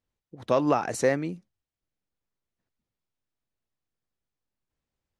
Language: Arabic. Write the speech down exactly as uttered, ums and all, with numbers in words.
وطلع اسامي.